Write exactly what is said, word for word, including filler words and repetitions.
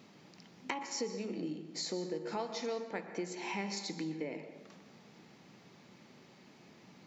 Absolutely. So the cultural practice has to be there.